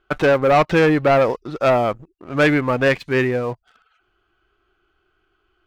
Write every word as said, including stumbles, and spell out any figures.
But I'll tell you about it uh, maybe in my next video.